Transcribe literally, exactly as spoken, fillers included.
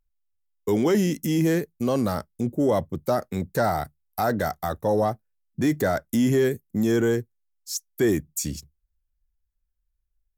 O nweghị ihe nọ na nkwuwapụta nke a a ga-akọwa dịka ihe nyere steeti.